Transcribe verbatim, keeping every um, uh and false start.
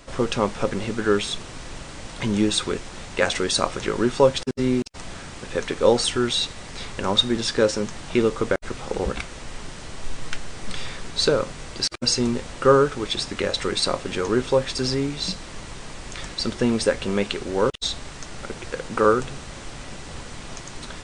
proton pump inhibitors in use with gastroesophageal reflux disease, with peptic ulcers, and also be discussing Helicobacter pylori. So, discussing GERD, which is the gastroesophageal reflux disease, some things that can make it worse, GERD.